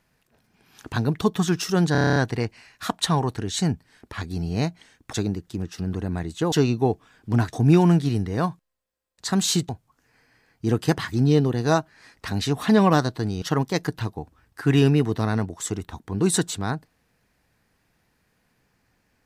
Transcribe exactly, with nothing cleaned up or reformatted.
방금 토토슬 출연자들의 합창으로 들으신 박인희의 적인 느낌을 주는 노래 말이죠. 적이고 문학 봄이 오는 길인데요. 참 시죠. 이렇게 박인희의 노래가 당시 환영을 받았던 이유처럼 깨끗하고 그리움이 묻어나는 목소리 덕분도 있었지만